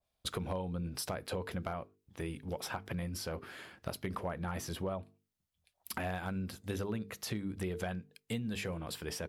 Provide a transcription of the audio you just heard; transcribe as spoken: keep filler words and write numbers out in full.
come home and started talking about the what's happening. So that's been quite nice as well. Uh, and there's a link to the event in the show notes for this